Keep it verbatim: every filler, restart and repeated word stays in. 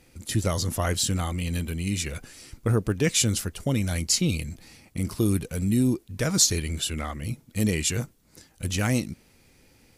two thousand five tsunami in Indonesia, but her predictions for twenty nineteen include a new devastating tsunami in Asia, a giant